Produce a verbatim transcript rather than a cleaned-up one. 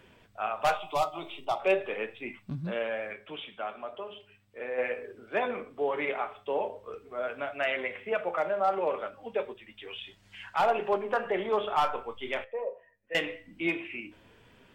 α, βάσει του άρθρου εξήντα πέντε έτσι, mm-hmm. ε, του Συντάγματος, ε, δεν μπορεί αυτό ε, να, να ελεγχθεί από κανένα άλλο όργανο, ούτε από τη δικαιοσύνη. Άρα λοιπόν ήταν τελείως άτομο και γι' αυτό δεν ήρθε